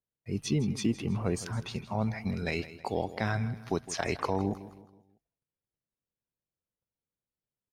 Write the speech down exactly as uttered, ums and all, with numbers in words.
你知唔知點去沙田安興里嗰間缽仔糕